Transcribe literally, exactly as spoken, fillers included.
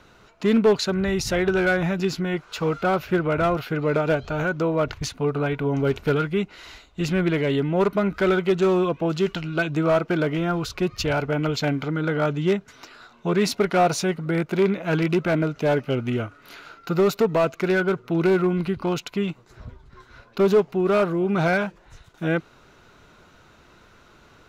तीन बॉक्स हमने इस साइड लगाए हैं, जिसमें एक छोटा फिर बड़ा और फिर बड़ा रहता है। दो वाट की spot light warm white colour की इसमें भी लगाई है। मोरपंख कलर के जो अपोजिट दीवार पे लगे हैं उसके चार पैनल सेंटर में लगा दिए और इस प्रकार से एक बेहतरीन एलईडी पैनल तैयार कर दिया। तो दोस्तों बात करें अगर पूरे रूम की कॉस्ट की, तो जो पूरा रूम है